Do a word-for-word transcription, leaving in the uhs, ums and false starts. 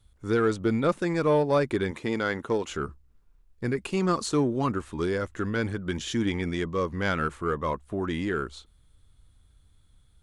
There has been nothing at all like it in canine culture, and it came out so wonderfully after men had been shooting in the above manner for about forty years.